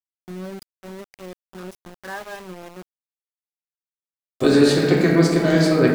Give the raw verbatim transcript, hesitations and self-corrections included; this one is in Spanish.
Pues yo siento que más que nada eso de